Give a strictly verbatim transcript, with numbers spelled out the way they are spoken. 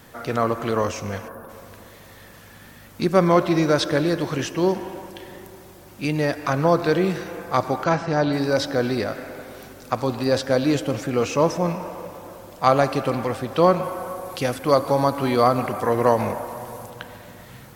και να ολοκληρώσουμε. Είπαμε ότι η διδασκαλία του Χριστού είναι ανώτερη από κάθε άλλη διδασκαλία, από τις διδασκαλίες των φιλοσόφων αλλά και των προφητών και αυτού ακόμα του Ιωάννου του Προδρόμου.